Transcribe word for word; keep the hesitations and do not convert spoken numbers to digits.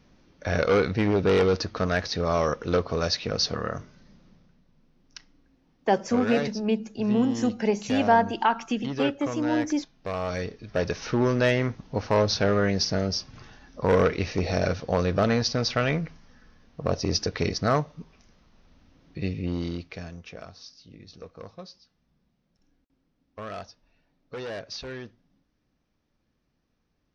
uh, we will be able to connect to our local S Q L server. Dazu right. wird mit Immunsuppressiva die Aktivität des Immunsystems by by the full name of our server instance, or if we have only one instance running, what is the case now, we can just use localhost or not. Oh yeah, sorry.